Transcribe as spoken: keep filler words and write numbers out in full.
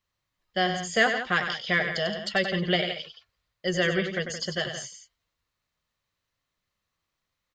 The South Park character Token Black is a reference to this.